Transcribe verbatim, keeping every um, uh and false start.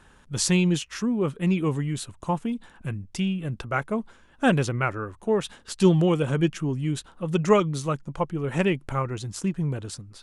The same is true of any overuse of coffee and tea and tobacco, and as a matter of course, still more the habitual use of the drugs like the popular headache powders and sleeping medicines.